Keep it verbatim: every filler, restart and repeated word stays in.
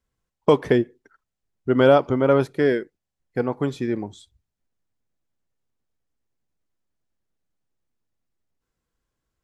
Ok, primera, primera vez que, que no coincidimos.